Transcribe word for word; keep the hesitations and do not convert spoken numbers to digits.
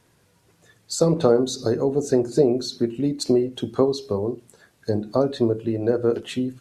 Sometimes I overthink things which leads me to postpone and ultimately never achieve